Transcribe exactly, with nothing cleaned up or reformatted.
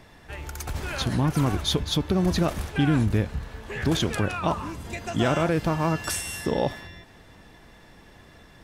ちょまずまずショ、ショットガン持ちがいるんでどうしようこれ。あ、やられた。くっそ。